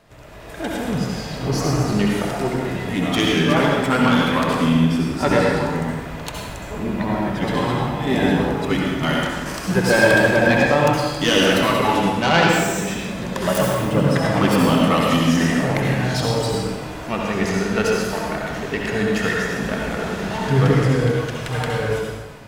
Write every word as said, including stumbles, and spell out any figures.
What's the new fact? Hey, J J, try, try my Xbox keys. Okay. Yeah. Sweet. Alright. Is that the Xbox? Yeah, the Xbox One. Nice! Play some Xbox keys. That's awesome. One thing is, that's a smart back. They couldn't trace them back.